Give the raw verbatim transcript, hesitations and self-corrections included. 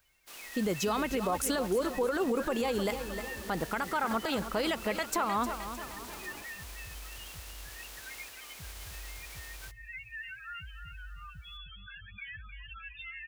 இந்த ஜியோமெட்ரி பாக்ஸ்ல ஒரு பொருளும் உருப்படியா இல்ல. அந்த கணக்கார மட்டும் என் கையில கிடைச்சான்.